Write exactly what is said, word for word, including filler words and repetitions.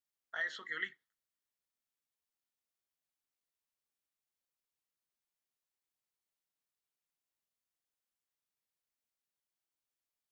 a eso que olí.